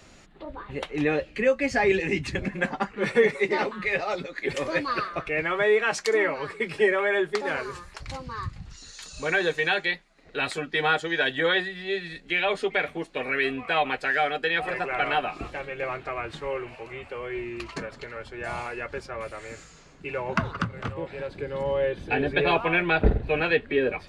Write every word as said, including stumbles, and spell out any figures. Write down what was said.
Creo que es ahí, le he dicho, no, y aún quedaba lo que lo veo. Que no me digas creo, toma, que quiero ver el final. Toma, toma. Bueno, ¿y el final qué? Las últimas subidas. Yo he llegado súper justo, reventado, machacado, no tenía fuerzas claro, para nada. También levantaba el sol un poquito y creas que no, eso ya, ya pesaba también. Y luego, no quieras que no es... Han es empezado ya... a poner más zona de piedra.